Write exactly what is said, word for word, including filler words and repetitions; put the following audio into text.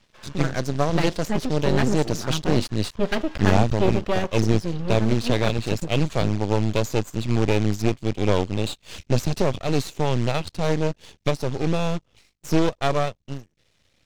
Also warum wird das nicht modernisiert? Das verstehe ich nicht. Ja, warum? Also da will ich ja gar nicht erst anfangen, warum das jetzt nicht modernisiert wird oder auch nicht. Das hat ja auch alles Vor- und Nachteile, was auch immer. So, aber